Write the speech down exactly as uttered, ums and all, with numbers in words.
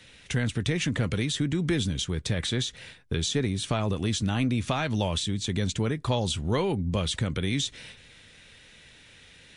transportation companies who do business with Texas. The city's filed at least ninety-five lawsuits against what it calls rogue bus companies.